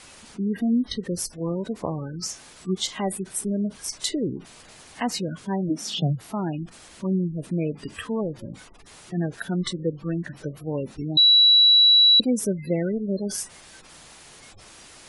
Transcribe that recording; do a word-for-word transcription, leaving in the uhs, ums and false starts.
even to this world of ours, which has its limits too, as your Highness shall find when you have made the tour of it, and are come to the brink of the void beyond. It is a very little